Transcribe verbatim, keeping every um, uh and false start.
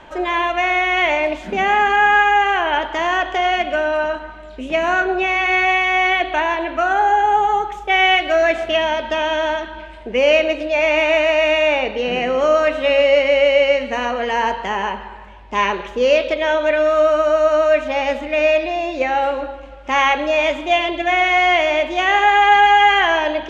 Znałem świata tego, wziął mnie Pan Bóg z tego świata, bym w niebie używał lata. Tam kwitną róże z lilią, tam niezwiędłe wianki